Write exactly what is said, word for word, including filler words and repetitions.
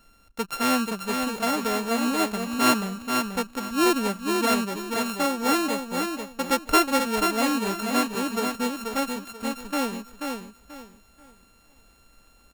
The plans of the two elders were more than common, but the beauty of the youngest was so wonderful that the poverty of language was able to express its deep praise.